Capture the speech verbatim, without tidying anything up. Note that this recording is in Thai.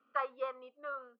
ใจเย็นนิดนึง